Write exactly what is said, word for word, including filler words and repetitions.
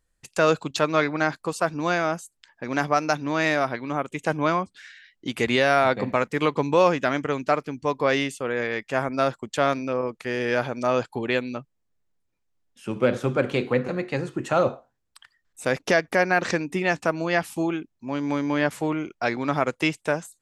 He estado escuchando algunas cosas nuevas, algunas bandas nuevas, algunos artistas nuevos, y quería Ok. compartirlo con vos y también preguntarte un poco ahí sobre qué has andado escuchando, qué has andado descubriendo. Súper, súper. ¿Qué? Cuéntame qué has escuchado. Sabes que acá en Argentina está muy a full, muy, muy, muy a full algunos artistas.